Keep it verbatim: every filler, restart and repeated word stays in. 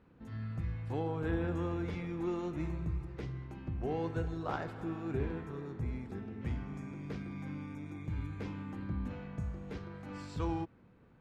Forever you will be more than life could ever be to me. So